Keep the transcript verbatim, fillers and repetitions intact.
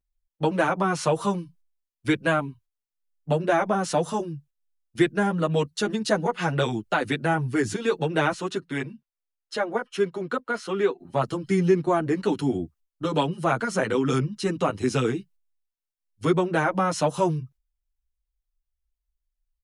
Bóng đá ba sáu không Việt Nam. Bóng đá ba sáu không Việt Nam là một trong những trang web hàng đầu tại Việt Nam về dữ liệu bóng đá số trực tuyến. Trang web chuyên cung cấp các số liệu và thông tin liên quan đến cầu thủ, đội bóng và các giải đấu lớn trên toàn thế giới. Với bóng đá ba sáu không,